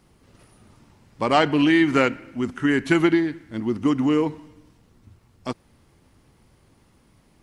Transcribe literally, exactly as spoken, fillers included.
But I believe that with creativity and with goodwill,